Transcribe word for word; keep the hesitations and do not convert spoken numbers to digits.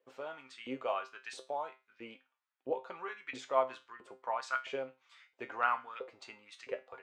confirming to you guys that despite the what can really be described as brutal price action, the groundwork continues to get put